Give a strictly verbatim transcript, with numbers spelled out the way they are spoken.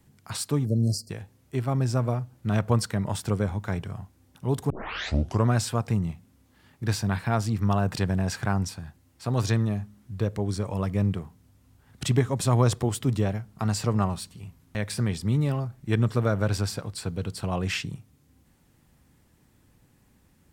a stojí ve městě Iwamizawa na japonském ostrově Hokkaido. Loutku v soukromé svatyni, kde se nachází v malé dřevěné schránce. Samozřejmě jde pouze o legendu. Příběh obsahuje spoustu děr a nesrovnalostí. Jak jsem již zmínil, jednotlivé verze se od sebe docela liší.